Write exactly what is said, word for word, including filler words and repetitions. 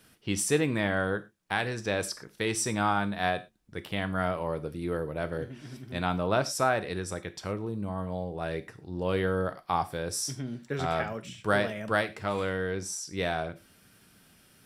he's sitting there at his desk facing on at the camera or the viewer or whatever. And on the left side, it is like a totally normal, like lawyer office. Mm-hmm. There's uh, a couch, bright, a bright colors. Yeah.